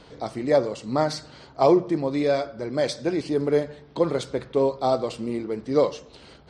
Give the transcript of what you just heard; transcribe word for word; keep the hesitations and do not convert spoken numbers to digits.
afiliados más a último día del mes de diciembre con respecto a dos mil veintidós.